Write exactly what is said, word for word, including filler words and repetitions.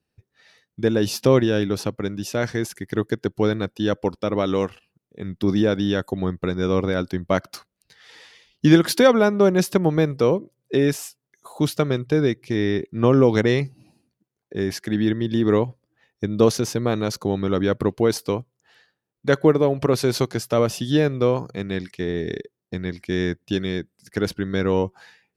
de la historia y los aprendizajes que creo que te pueden a ti aportar valor en tu día a día como emprendedor de alto impacto. Y de lo que estoy hablando en este momento es justamente de que no logré escribir mi libro en doce semanas como me lo había propuesto, de acuerdo a un proceso que estaba siguiendo en el que, en el que tiene, creas primero